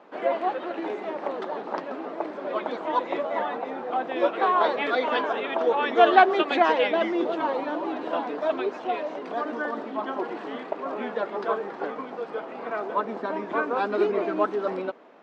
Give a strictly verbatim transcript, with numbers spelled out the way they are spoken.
Well, let me try, let me try, let me try. Some excuse. What is that? What is the meaning?